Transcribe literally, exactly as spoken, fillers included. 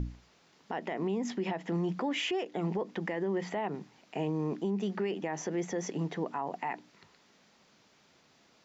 But that means we have to negotiate and work together with them and integrate their services into our app.